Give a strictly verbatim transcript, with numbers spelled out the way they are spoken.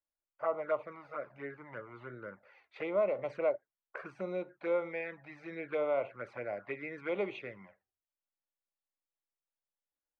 Pardon lafınıza girdim ya özür dilerim. Şey var ya mesela kızını dövmeyen dizini döver mesela. Dediğiniz böyle bir şey mi?